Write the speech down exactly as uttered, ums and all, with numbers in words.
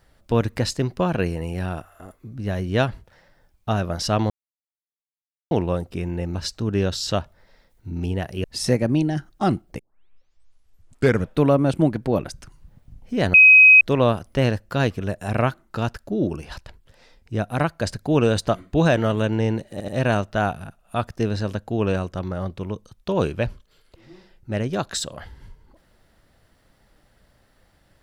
podcastin pariin ja, ja, ja aivan samoin muulloinkin niin mä studiossa minä ja sekä minä Antti. Tervetuloa myös munkin puolesta. Hieno tuloa teille kaikille rakkaat kuulijat. Ja rakkaista kuulijoista puheen ollen, niin eräältä aktiiviselta kuulijaltamme on tullut toive meidän jaksoon.